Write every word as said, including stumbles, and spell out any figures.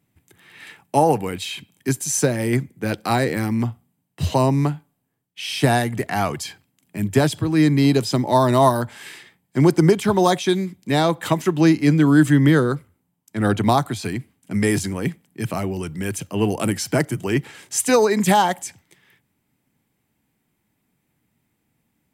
All of which is to say that I am plumb shagged out and desperately in need of some R and R. And with the midterm election now comfortably in the rearview mirror and our democracy, amazingly, if I will admit a little unexpectedly, still intact,